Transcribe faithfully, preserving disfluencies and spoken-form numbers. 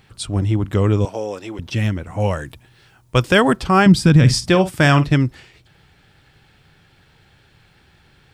So when he would go to the hole and he would jam it hard. But there were times that I still found him